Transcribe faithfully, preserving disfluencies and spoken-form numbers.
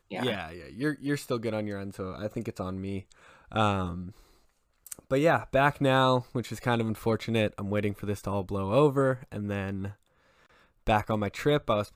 Yeah. Yeah, yeah. You're you're still good on your end, so I think it's on me. Um, but yeah, back now, which is kind of unfortunate. I'm waiting for this to all blow over, and then back on my trip. I was